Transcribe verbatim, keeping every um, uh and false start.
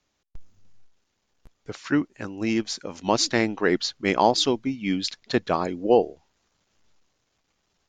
The fruit and leaves of Mustang grapes may also be used to dye wool.